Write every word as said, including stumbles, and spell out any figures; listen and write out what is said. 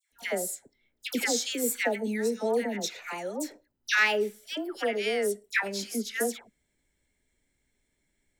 Yes, because she's seven years old and a child. I think what it is, I mean, she's just